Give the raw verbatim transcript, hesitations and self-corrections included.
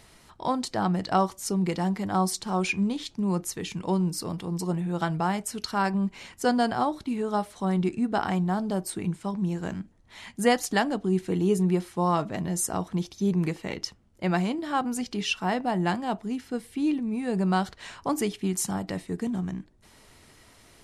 und damit auch zum Gedankenaustausch nicht nur zwischen uns und unseren Hörern beizutragen, sondern auch die Hörerfreunde übereinander zu informieren. Selbst lange Briefe lesen wir vor, wenn es auch nicht jedem gefällt. Immerhin haben sich die Schreiber langer Briefe viel Mühe gemacht und sich viel Zeit dafür genommen.